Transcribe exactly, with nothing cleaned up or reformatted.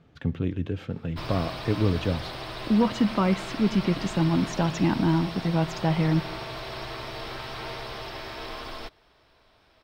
completely differently, but it will adjust. What advice would you give to someone starting out now with regards to their hearing?